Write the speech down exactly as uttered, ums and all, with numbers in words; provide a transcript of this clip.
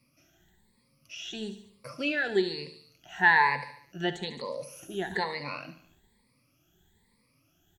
She clearly had the tingles yeah. going on.